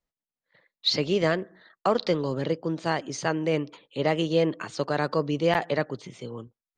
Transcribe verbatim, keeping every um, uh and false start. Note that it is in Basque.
Segidan, aurtengo berrikuntza izan den eragileen azokarako bidea erakutsi zigun.